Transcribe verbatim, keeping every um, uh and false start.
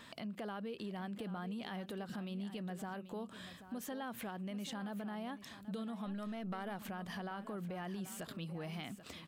इनकलाब ईरान के बानी आयतुल्लाह ख़मीनी के मज़ार को मुसल्लह अफराद ने निशाना बनाया। दोनों हमलों में बारह अफराद हलाक और बयालीस ज़ख्मी हुए हैं।